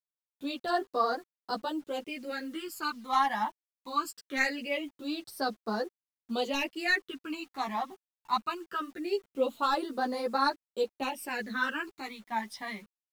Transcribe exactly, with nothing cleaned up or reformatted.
Twitter पर अपन प्रतिद्वंदी सब द्वारा पोस्ट कयल गेल ट्वीट सब पर मजाकिया टिप्पणी करब अपन कंपनीक प्रोफाइल बनयबाक एकटा साधारण तरीका छै।